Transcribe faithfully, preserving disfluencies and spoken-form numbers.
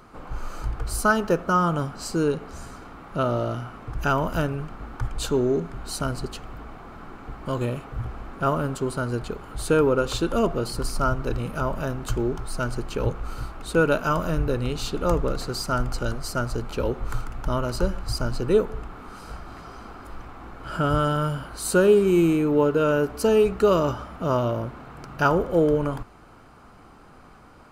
sin theta 呢是呃 ln 除三十九 ，OK， ln 除三十九，所以我的十二个十三等于 ln 除三十九，所以我的 ln 等于十二个十三乘三十九，然后它是三十六。呃，所以我的这个呃 L O 呢？